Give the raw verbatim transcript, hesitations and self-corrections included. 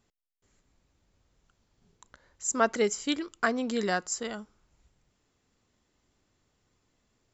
смотреть фильм аннигиляция